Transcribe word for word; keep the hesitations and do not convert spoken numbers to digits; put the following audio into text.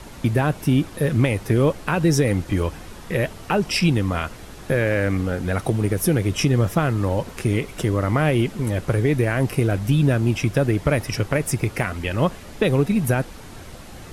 i dati eh, meteo, ad esempio eh, al cinema, ehm, nella comunicazione che i cinema fanno, che, che oramai eh, prevede anche la dinamicità dei prezzi, cioè prezzi che cambiano, vengono utilizzati